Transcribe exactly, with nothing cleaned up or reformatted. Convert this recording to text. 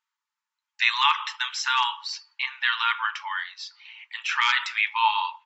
They locked themselves in their laboratories and tried to evolve